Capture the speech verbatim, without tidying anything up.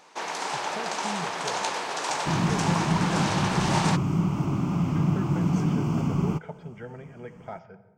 Third place position on the World Cups in Germany and Lake Placid.